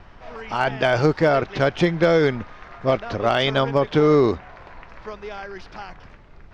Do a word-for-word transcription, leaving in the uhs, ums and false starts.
And the hooker touching down for try number two. From the Irish pack.